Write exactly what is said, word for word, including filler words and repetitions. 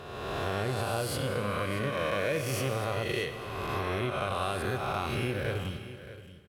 ایسی کمپنی نے ایسی تیر کر دی